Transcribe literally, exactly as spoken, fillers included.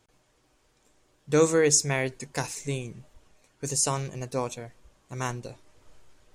Dover is married to Kathleen, with a son and a daughter, Amanda.